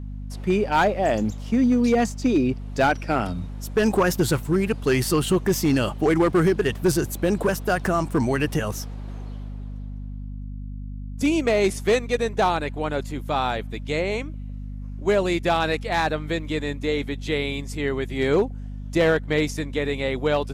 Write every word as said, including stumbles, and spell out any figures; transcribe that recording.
P I N Q U E S T dot com. SpinQuest is a free-to-play social casino. Void where prohibited. Visit spin quest dot com for more details. Team Ace, Vingan and Donick, one oh two point five The Game. Willie Donick, Adam Vingan, and David Janes here with you. Derek Mason getting a well